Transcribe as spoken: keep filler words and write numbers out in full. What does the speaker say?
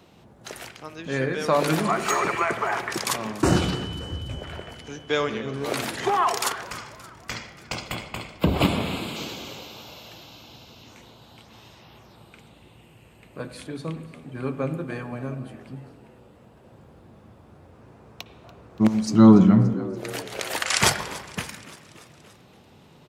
Sandviç Eee ee, sandviç mi? Tamam. Çocuk B oynuyor. Belki istiyorsan diyor ben de B'ye oynar mı çektim? Tamam, sıra alacağım.